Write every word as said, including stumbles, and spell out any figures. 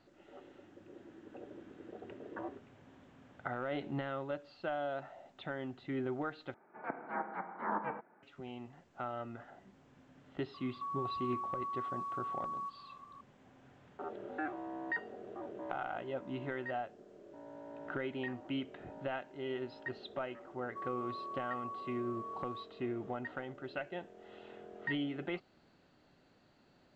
Alright, now let's uh, turn to the worst of between um, this you will see quite different performance. Uh, yep, you hear that grating beep. That is the spike where it goes down to close to one frame per second. The the bass